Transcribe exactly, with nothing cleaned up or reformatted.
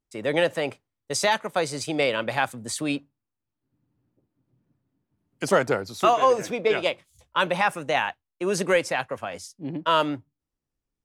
See, they're going to think the sacrifices he made on behalf of the sweet... It's right there. It's a sweet oh, baby oh, the sweet baby yeah. gang. On behalf of that, it was a great sacrifice. Mm-hmm. Um,